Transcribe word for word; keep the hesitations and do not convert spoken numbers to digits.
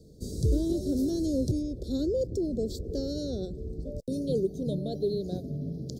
아 간만에 여기 밤이 또 멋있다. 주인공 루프 엄마들이 막